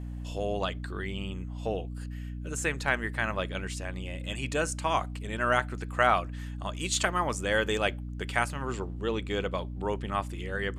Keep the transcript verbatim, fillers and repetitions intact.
whole like green Hulk. At the same time, you're kind of like understanding it, and he does talk and interact with the crowd. Uh, each time I was there, they like the cast members were really good about roping off the area